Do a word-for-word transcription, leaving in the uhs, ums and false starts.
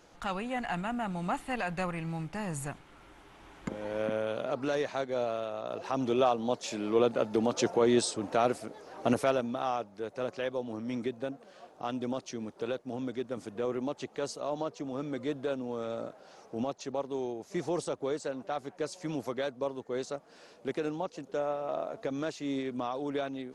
قويا أمام ممثل الدوري الممتاز. قبل أي حاجة الحمد لله على الماتش، الولاد قدوا ماتش كويس، وأنت عارف أنا فعلا مقعد ثلاث لعيبة مهمين جدا. عندي ماتش يوم الثلاث مهم جدا في الدوري، ماتش الكاس اه ماتش مهم جدا، و... وماتش برضو في فرصة كويسة. أنت عارف الكاس فيه مفاجآت برضو كويسة، لكن الماتش أنت كان ماشي معقول يعني.